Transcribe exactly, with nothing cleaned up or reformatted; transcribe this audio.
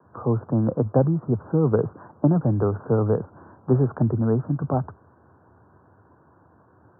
hosting a W C F service in a Windows service. This is continuation to part